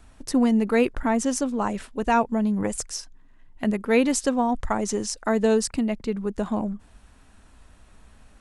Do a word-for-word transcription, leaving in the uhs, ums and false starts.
to win the great prizes of life without running risks, and the greatest of all prizes are those connected with the home.